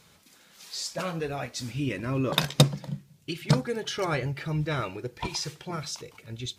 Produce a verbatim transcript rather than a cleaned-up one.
standard item here. Now look, if you're going to try and come down with a piece of plastic and just